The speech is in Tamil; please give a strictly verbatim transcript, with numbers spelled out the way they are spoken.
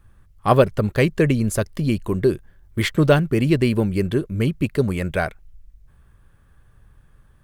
அவர் தம் கைத்தடியின் சக்தியைக் கொண்டு விஷ்ணுதான் பெரிய தெய்வம் என்று மெய்ப்பிக்க முயன்றார்.